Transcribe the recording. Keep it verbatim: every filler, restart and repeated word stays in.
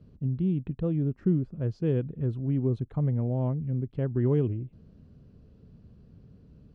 Indeed, to tell you the truth, I said, as we was a-coming along in the cabrioily.